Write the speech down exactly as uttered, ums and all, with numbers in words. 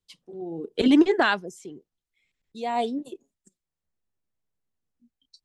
Tipo, eliminava, assim. E aí,